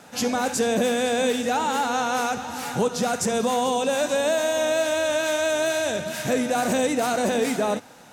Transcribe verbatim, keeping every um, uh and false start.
حکمت حیدر حجت بالغه حیدر حیدر حیدر